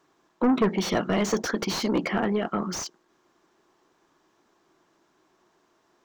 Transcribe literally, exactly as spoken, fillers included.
Unglücklicherweise tritt die Chemikalie aus.